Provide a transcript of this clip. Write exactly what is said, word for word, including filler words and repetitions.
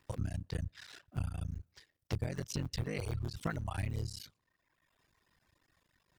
development. And um, the guy that's in today, who's a friend of mine, is